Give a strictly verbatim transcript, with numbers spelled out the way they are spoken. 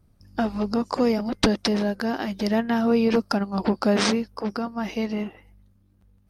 avuga ko yamutotezaga agera n'aho yirukanwa ku kazi ku bw'amaherere